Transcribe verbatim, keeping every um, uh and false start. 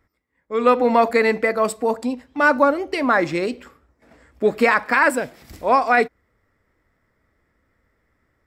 O lobo mau querendo pegar os porquinhos, mas agora não tem mais jeito. Porque a casa, ó, ó,